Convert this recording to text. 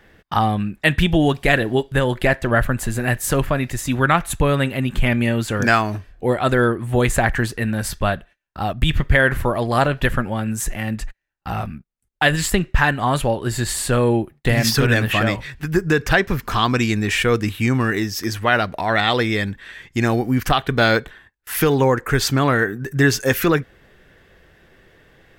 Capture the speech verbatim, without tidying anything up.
Um, and people will get it. We'll, they'll get the references, and it's so funny to see. We're not spoiling any cameos or no. or other voice actors in this, but uh, be prepared for a lot of different ones. And um, I just think Patton Oswalt is just so damn He's so good damn in the funny. show. The, the, the type of comedy in this show, the humor is is right up our alley. And you know, we've talked about Phil Lord, Chris Miller. There's, I feel like.